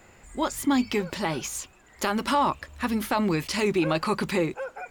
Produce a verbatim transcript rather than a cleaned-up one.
What's my good place? Down the park, having fun with Toby, my cockapoo.